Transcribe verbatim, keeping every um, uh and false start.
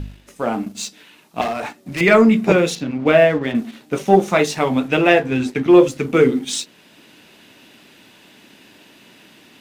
France. Uh, the only person wearing the full face helmet, the leathers, the gloves, the boots,